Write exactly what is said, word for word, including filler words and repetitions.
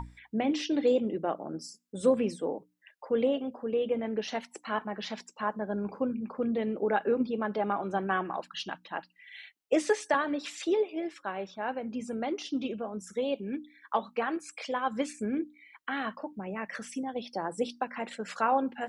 Menschen reden über uns, sowieso. Kollegen, Kolleginnen, Geschäftspartner, Geschäftspartnerinnen, Kunden, Kundinnen oder irgendjemand, der mal unseren Namen aufgeschnappt hat. Ist es da nicht viel hilfreicher, wenn diese Menschen, die über uns reden, auch ganz klar wissen, ah, guck mal, ja, Christina Richter, Sichtbarkeit für Frauen,